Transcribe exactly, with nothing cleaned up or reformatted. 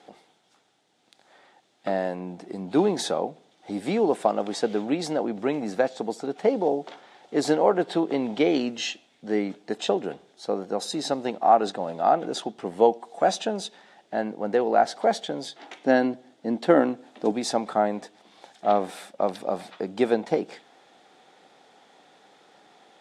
And in doing so, Hiviu lefanav, we said the reason that we bring these vegetables to the table is in order to engage the, the children, so that they'll see something odd is going on. This will provoke questions, and when they will ask questions, then in turn there'll be some kind of, of, of a give and take.